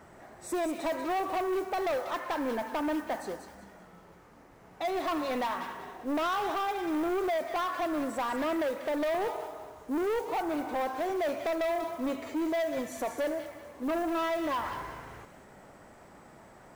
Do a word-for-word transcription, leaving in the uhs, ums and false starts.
sem thadrol kham ni talo atamina taman tache ai hang ena nai hai nu le pa khamin zana nei talo nu khamin tho thei nei talo mi khile in sapel nu ngai na